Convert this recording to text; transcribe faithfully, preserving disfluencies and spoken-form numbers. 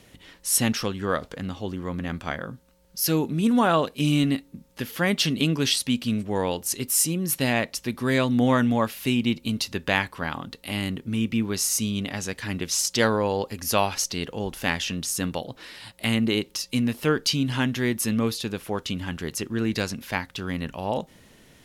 Central Europe and the Holy Roman Empire. So meanwhile, in the French and English-speaking worlds, it seems that the Grail more and more faded into the background and maybe was seen as a kind of sterile, exhausted, old-fashioned symbol. And it, in the thirteen hundreds and most of the fourteen hundreds, it really doesn't factor in at all.